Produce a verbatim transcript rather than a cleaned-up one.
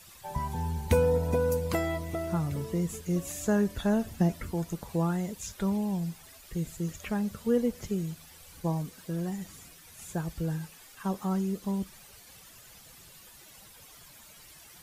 Oh, this is so perfect for the quiet storm. This is Tranquility from Les Sabla. How are you all